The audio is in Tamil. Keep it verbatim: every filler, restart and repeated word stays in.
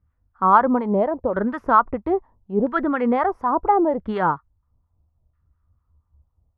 ஆறு மணி நேரம் தொடர்ந்து சாப்பிட்டுட்டு இருபது மணி நேரம் சாப்பிடாம இருக்கியா?